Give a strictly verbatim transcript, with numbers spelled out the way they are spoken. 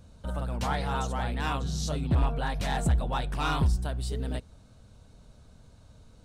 The fucking right house right now, just to show you that my black ass like a white clown. This type of shit that make